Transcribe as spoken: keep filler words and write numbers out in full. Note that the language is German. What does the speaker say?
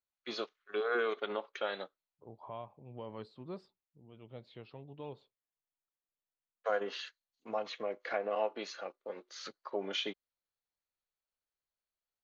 Wie so Flöhe oder noch kleiner. Oha, und woher weißt du das? Weil du kennst dich ja schon gut aus. Weil ich manchmal keine Hobbys habe und komische